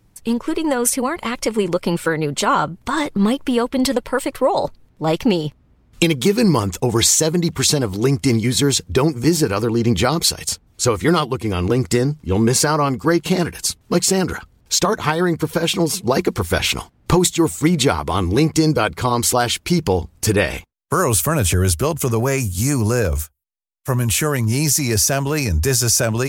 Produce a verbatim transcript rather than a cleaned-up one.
including those who aren't actively looking for a new job, but might be open to the perfect role, like me. In a given month, over seventy percent of LinkedIn users don't visit other leading job sites. So if you're not looking on LinkedIn, you'll miss out on great candidates, like Sandra. Start hiring professionals like a professional. Post your free job on linkedin dot com slash people today. Burrow's furniture is built for the way you live. From ensuring easy assembly and disassembly,